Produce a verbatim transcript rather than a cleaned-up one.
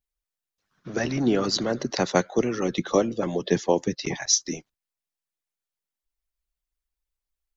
ولی نیازمند تفکر رادیکال و متفاوتی هستیم.